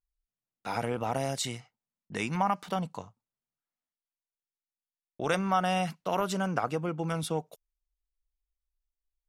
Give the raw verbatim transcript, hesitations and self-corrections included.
나를 말아야지. 내 입만 아프다니까. 오랜만에 떨어지는 낙엽을 보면서